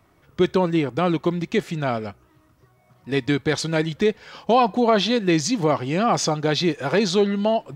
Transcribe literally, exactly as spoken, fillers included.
peut-on lire dans le communiqué final. Les deux personnalités ont encouragé les Ivoiriens à s'engager résolument